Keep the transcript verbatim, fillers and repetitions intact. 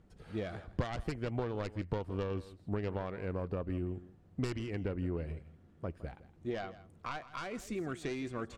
Yeah, but I think that more than likely both of those, Ring of Honor, M L W, maybe N W A, like that. Yeah, I, I see Mercedes Martinez